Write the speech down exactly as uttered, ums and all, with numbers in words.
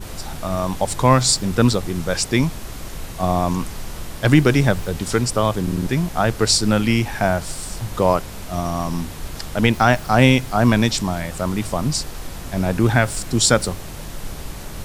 Um, of course, in terms of investing, um, everybody have a different style of investing. I personally have got, um, I mean, I, I, I manage my family funds, and I do have two sets of